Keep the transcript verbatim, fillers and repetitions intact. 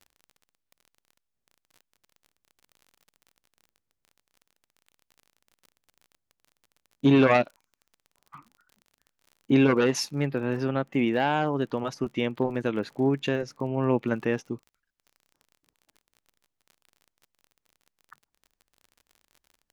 ¿Y lo, ha- y lo ves mientras haces una actividad o te tomas tu tiempo mientras lo escuchas? ¿Cómo lo planteas tú?